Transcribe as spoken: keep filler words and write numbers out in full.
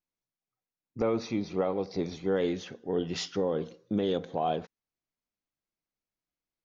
Those whose relatives raised or destroyed may apply.